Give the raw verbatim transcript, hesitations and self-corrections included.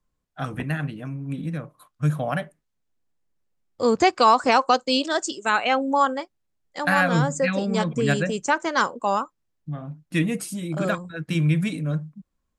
Ở Việt Nam thì em nghĩ là hơi khó đấy. Ừ, thế có khéo có tí nữa chị vào Elmon đấy. À Elmon ừ, là siêu thị Nhật theo của Nhật thì đấy. thì chắc thế nào cũng có. Vâng. Kiểu như chị cứ đọc Ừ. tìm cái vị nó